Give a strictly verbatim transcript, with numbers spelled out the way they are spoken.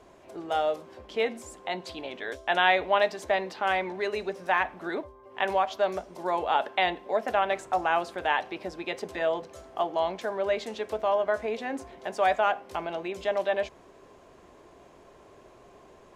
love kids and teenagers, and I wanted to spend time really with that group and watch them grow up. And orthodontics allows for that because we get to build a long-term relationship with all of our patients. And so I thought, I'm gonna leave general dentistry